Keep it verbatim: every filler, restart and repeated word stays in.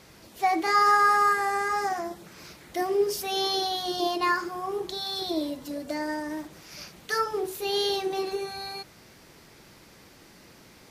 सदा तुमसे न होंगी जुदा, तुमसे मिल